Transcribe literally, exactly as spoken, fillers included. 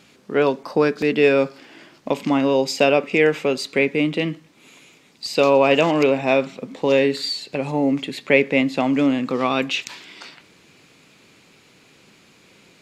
real quick video of my little setup here for spray painting. So I don't really have a place at home to spray paint, so I'm doing it in the garage.